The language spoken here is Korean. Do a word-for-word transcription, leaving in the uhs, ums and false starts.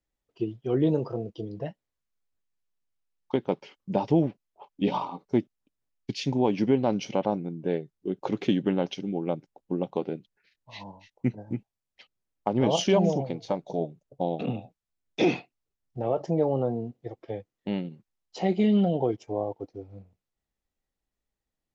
이렇게 열리는 그런 느낌인데? 그러니까 나도 야, 그, 그 친구가 유별난 줄 알았는데 왜 그렇게 유별날 줄은 몰랐, 몰랐거든. 어, 그래. 나 아니면 같은 수영도 경우, 괜찮고, 어, 나 같은 경우는 이렇게 음, 책 읽는 걸 좋아하거든.